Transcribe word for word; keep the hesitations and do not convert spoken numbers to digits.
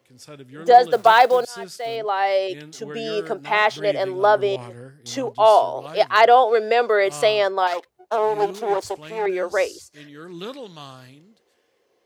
inside of your Does the Bible not say like to be compassionate and loving water, to know, all? I don't remember it uh, saying like only to a superior race. In your little mind,